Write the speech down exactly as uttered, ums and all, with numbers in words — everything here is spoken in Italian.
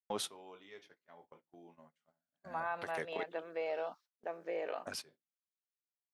soli e cerchiamo qualcuno, cioè, eh, Mamma perché mia, que davvero, davvero. Eh sì.